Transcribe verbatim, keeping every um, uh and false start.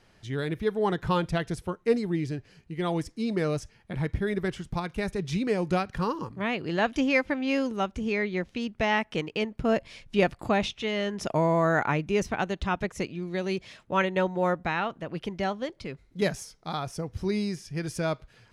And if you ever want to contact us for any reason, you can always email us at Hyperion Adventures Podcast at gmail dot com. Right. We love to hear from you. Love to hear your feedback and input. If you have questions or ideas for other topics that you really want to know more about that we can delve into. Yes. Uh, so please hit us up.